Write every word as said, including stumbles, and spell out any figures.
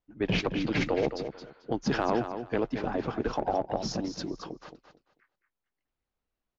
wieder stabil steht und sich auch relativ einfach wieder anpassen kann in Zukunft.